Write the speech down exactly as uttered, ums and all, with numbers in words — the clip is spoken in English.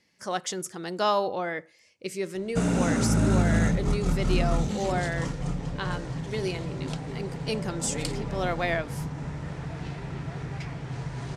collections come and go, or if you have a new course or a new video or um, really any new in- income stream, people are aware of